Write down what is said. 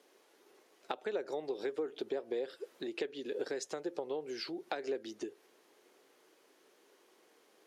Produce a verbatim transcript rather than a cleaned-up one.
Après la grande révolte berbère, les Kabyles restent indépendants du joug Aglabide.